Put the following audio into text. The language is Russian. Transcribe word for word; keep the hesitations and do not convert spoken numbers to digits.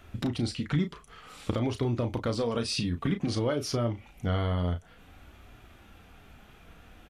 путинский клип, потому что он там показал Россию. Клип называется